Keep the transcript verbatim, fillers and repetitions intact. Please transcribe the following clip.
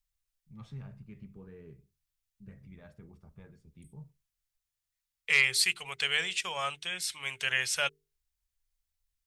No sé a ti qué tipo de, de actividades te gusta hacer de este tipo. Eh, sí, como te había dicho antes, me interesa